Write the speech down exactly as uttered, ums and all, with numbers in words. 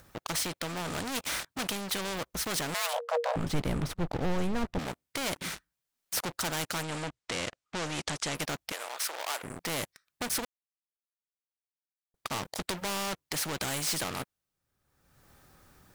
おかしいと思うのに、まあ、現状そうじゃない方の事例もすごく多いなと思って、すごく課題感に思って フォービー 立ち上げたっていうのがすごいあるので、まあ、すごく言葉ってすごい大事だなって